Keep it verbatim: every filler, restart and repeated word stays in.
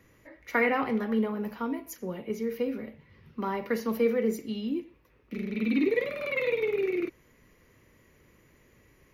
Try it out and let me know in the comments what is your favorite. My personal favorite is E.